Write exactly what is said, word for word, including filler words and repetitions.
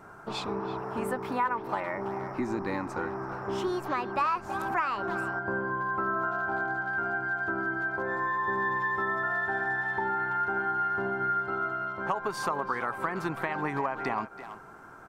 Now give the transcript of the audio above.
He's a piano player. He's a dancer. She's my best friend. Help us celebrate our friends and family who have Down.